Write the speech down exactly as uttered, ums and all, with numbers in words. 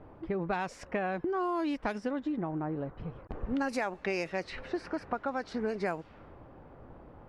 kiełbaskę, no i tak z rodziną najlepiej. Na działkę jechać, wszystko spakować się na działkę.